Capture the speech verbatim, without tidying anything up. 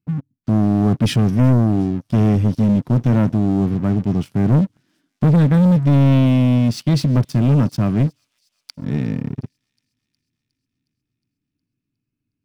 του επεισοδίου και γενικότερα του ευρωπαϊκού ποδοσφαίρου, που έχει να κάνει με τη σχέση Μπαρτσελόνα-Τσάβη. Ε,